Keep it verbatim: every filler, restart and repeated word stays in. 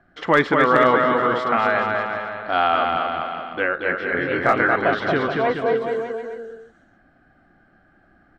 twice, twice in a row for the first time. Um, they're, they're, they're, they're, they're, they're, they're, they're,